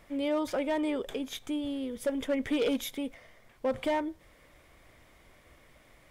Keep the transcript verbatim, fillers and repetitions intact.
Niels, I got a new H D seven twenty p H D webcam.